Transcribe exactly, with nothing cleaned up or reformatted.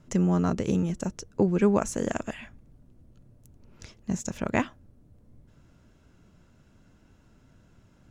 Till Mona hade inget att oroa sig över. Nästa fråga.